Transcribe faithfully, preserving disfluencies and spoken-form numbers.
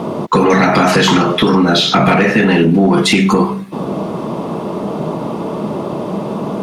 Como rapaces nocturnas aparece en el búho chico.